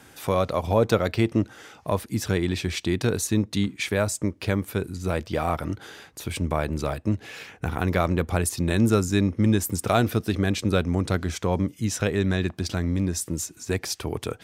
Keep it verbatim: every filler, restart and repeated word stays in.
feuert auch heute Raketen auf israelische Städte. Es sind die schwersten Kämpfe seit Jahren zwischen beiden Seiten. Nach Angaben der Palästinenser sind mindestens dreiundvierzig Menschen seit Montag gestorben. Israel meldet bislang mindestens sechs Tote.